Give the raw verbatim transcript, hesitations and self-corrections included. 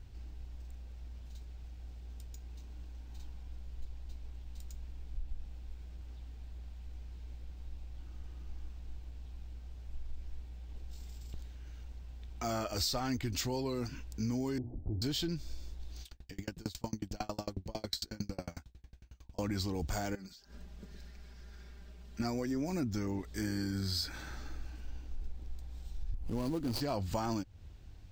Uh, assign controller noise position. You get this funky dialog box and uh, all these little patterns. Now what you want to do is you want to look and see how violent